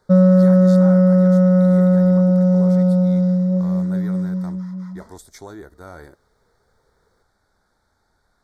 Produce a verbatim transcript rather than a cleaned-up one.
Я не знаю, конечно, и я не могу предположить, и, наверное, там, я просто человек, да,